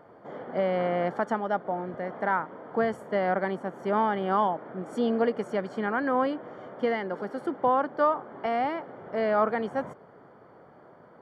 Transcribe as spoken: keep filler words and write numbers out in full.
eh, facciamo da ponte tra queste organizzazioni o singoli che si avvicinano a noi chiedendo questo supporto e eh, organizzazioni